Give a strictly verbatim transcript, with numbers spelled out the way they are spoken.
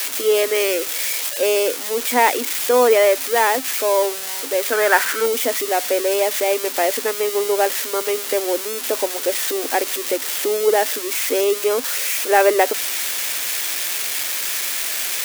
tiene eh, mucha historia detrás con de eso de las luchas y las peleas de ahí. Me parece también un lugar sumamente bonito, como que su arquitectura, su diseño, la verdad que